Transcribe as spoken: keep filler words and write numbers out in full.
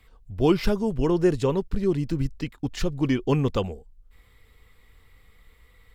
বৈশাগু বোড়োদের জনপ্রিয় ঋতুভিত্তিক উৎসবগুলির অন্যতম।